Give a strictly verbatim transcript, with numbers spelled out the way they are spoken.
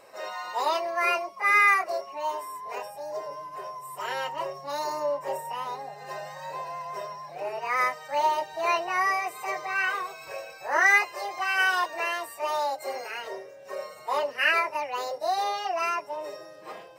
Then one foggy Christmas Eve, Santa came to say, Rudolph, with your nose so bright, won't you guide my sleigh tonight? Then how the reindeer loved him